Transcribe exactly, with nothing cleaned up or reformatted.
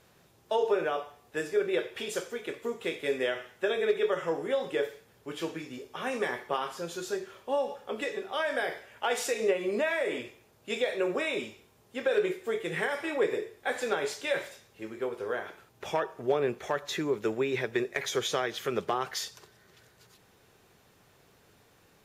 open it up, there's going to be a piece of freaking fruitcake in there. Then I'm going to give her her real gift, which will be the iMac box. And she'll say, oh, I'm getting an iMac. I say, nay, nay, you're getting a Wii. You better be freaking happy with it. That's a nice gift. Here we go with the wrap. Part one and part two of the Wii have been exorcised from the box.